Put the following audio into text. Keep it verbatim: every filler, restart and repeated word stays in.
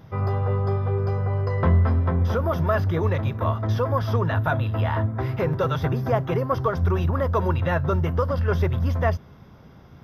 Somos más que un equipo, somos una familia. En todo Sevilla queremos construir una comunidad donde todos los sevillistas